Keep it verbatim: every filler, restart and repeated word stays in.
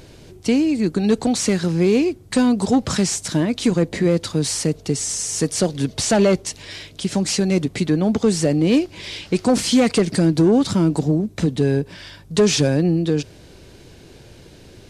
ne conserver qu'un groupe restreint qui aurait pu être cette, cette sorte de psalette qui fonctionnait depuis de nombreuses années et confier à quelqu'un d'autre un groupe de, de jeunes, de